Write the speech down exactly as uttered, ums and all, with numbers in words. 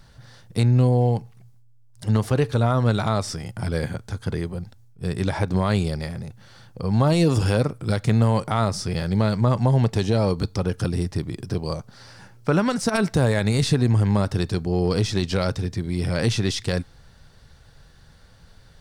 إنه إنه فريق العمل عاصي عليها تقريبا إلى حد معين، يعني ما يظهر لكنه عاصي، يعني ما ما هو متجاوب بالطريقة اللي هي تبي تبغى. فلما سألتها يعني إيش المهمات اللي تبغوا، إيش الإجراءات اللي تبيها، إيش الإشكال،